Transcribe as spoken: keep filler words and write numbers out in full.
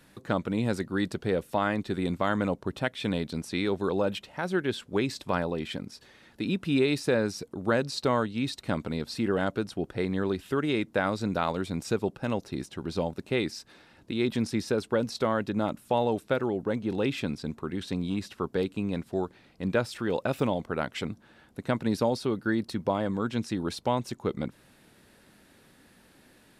The company has agreed to pay a fine to the Environmental Protection Agency over alleged hazardous waste violations. The E P A says Red Star Yeast Company of Cedar Rapids will pay nearly thirty-eight thousand dollars in civil penalties to resolve the case. The agency says Red Star did not follow federal regulations in producing yeast for baking and for industrial ethanol production. The company's also agreed to buy emergency response equipment.